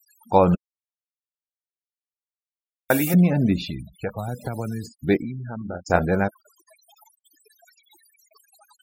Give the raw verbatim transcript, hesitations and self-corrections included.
قانون علیه می اندیشید که خواهد توانست به این هم بسنده نکند.